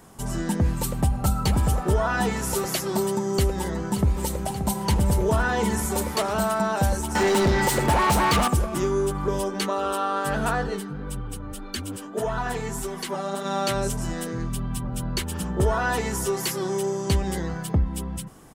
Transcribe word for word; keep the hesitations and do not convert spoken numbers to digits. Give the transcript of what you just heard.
Why so soon? Why so fast? You broke my heart. Why so fast? Why so soon?